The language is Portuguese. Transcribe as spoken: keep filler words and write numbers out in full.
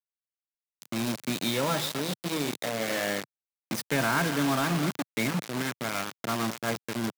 Sim, sim. E eu achei que, eh, esperaram e demoraram muito tempo, né, pra pra lançar esse segundo